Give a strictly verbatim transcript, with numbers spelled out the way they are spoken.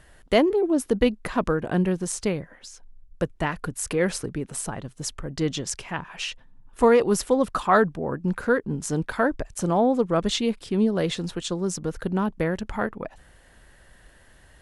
Then there was the big cupboard under the stairs, but that could scarcely be the site of this prodigious cache, for it was full of cardboard and curtains and carpets and all the rubbishy accumulations which Elizabeth could not bear to part with.